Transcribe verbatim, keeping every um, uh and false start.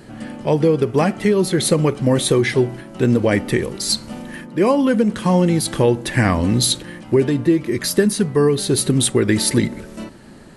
although the blacktails are somewhat more social than the whitetails. They all live in colonies called towns, where they dig extensive burrow systems where they sleep.